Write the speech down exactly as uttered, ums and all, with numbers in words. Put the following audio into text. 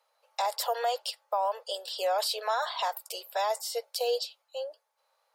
Atomic bomb in Hiroshima have devastating